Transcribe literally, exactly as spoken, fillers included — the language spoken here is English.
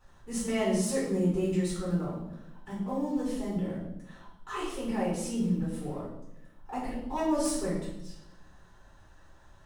This man is certainly a dangerous criminal, an old offender. I think I have seen him before. I could almost swear to it.